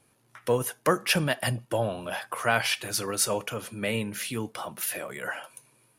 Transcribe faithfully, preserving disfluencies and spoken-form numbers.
Both "Bertram" and "Bong" crashed as a result of main fuel pump failure.